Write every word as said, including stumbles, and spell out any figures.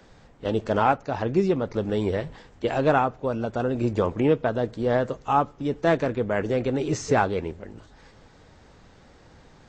यानी कनात का हरगिज ये मतलब नहीं है कि अगर आपको अल्लाह ताला ने किसी झोंपड़ी में पैदा किया है तो आप ये तय करके बैठ जाएं कि नहीं इससे आगे नहीं बढ़ना।